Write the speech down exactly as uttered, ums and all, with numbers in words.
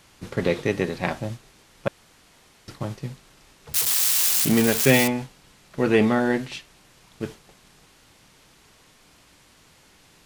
predicted? Did it happen? Like it's going to? You mean the thing where they merge with